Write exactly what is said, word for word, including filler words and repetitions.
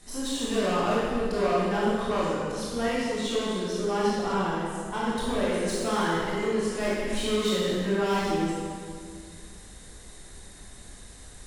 Sushvira opened the door of another closet, displayed to the children's delighted eyes other toys as fine and in as great profusion and variety